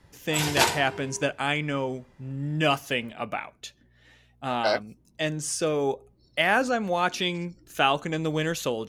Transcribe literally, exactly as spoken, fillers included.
thing that happens that I know nothing about. Um, okay. And so as I'm watching Falcon and the Winter Soldier,